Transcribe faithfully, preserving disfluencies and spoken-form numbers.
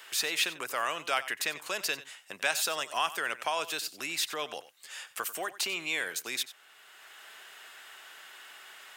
Conversation with our own Doctor Tim Clinton and best-selling author and apologist Lee Strobel. For fourteen years, Lee